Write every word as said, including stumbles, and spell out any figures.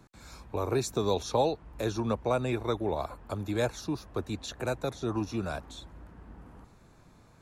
La resta del sòl és una plana irregular, amb diversos petits cràters erosionats.